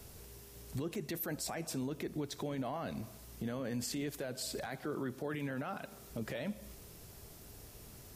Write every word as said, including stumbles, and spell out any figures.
look at different sites and look at what's going on, you know, and see if that's accurate reporting or not, okay?